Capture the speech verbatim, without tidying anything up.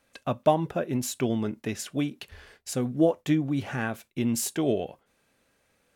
a bumper installment this week. So what do we have in store?